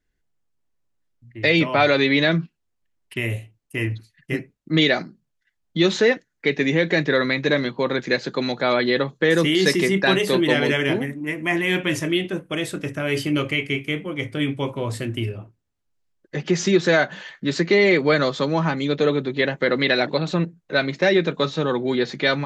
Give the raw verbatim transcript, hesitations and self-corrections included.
Hey, Pablo, Listo. adivina. ¿Qué? ¿Qué? M- ¿Qué? Mira, yo sé que te dije que anteriormente era mejor retirarse como caballeros, pero Sí, sé sí, que sí, por eso, tanto mira, como mira, mira, me, tú, me- me has leído el pensamiento, por eso te estaba diciendo qué, qué, qué, porque estoy un poco sentido. es que sí, o sea, yo sé que, bueno, somos amigos, todo lo que tú quieras, pero mira, las cosas son la amistad y otra cosa es el orgullo, así que vamos